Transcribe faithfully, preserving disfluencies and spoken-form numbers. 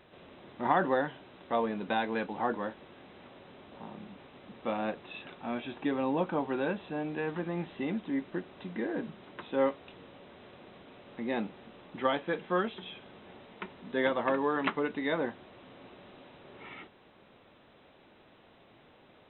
or hardware, probably in the bag labeled hardware. Um, but I was just giving a look over this, and everything seems to be pretty good. So, again, dry fit first, dig out the hardware and put it together.